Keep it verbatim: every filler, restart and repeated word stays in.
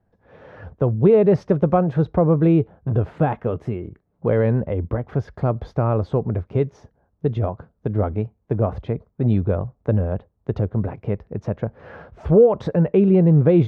The weirdest of the bunch was probably The Faculty, wherein a Breakfast Club-style assortment of kids, the jock, the druggie, the goth chick, the new girl, the nerd, the token black kid, et cetera, thwart an alien invasion